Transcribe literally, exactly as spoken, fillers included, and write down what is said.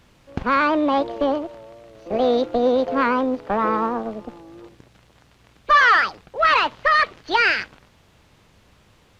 Time makes it, sleepy time's crowd. Boy, what a soft job!